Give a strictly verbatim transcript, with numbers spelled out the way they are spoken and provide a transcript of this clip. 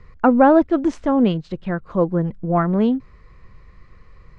A relic of the Stone Age, declared Coghlan warmly.